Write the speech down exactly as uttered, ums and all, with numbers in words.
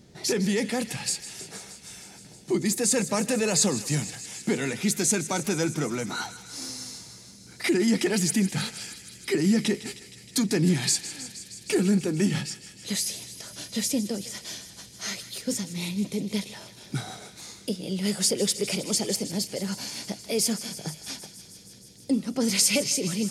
Envié cartas. Pudiste ser parte de la solución, pero elegiste ser parte del problema. Creía que eras distinta. Creía que tú tenías, que lo entendías. Lo siento, lo siento, ayuda. Ayúdame a entenderlo. Y luego se lo explicaremos a los demás, pero eso no podrá ser, Simorín.